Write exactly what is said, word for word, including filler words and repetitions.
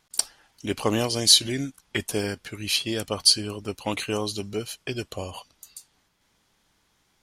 Les premières insulines étaient purifiées à partir de pancréas de bœuf et de porc.